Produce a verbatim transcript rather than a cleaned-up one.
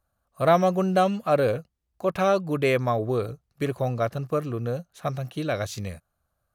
रामागुन्डाम आरो कठागुडेमावबो बिरखं गाथोनफोर लुनो सानथांखि लागासिनो।